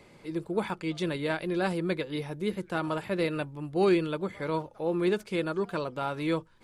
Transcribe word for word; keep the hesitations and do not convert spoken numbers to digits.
idinkugu xaqiijinayaa in ilaahay magacii haddii xitaa madaxadeenna bambooyin lagu xidho oo meydadkeenna dhulka la daadiyo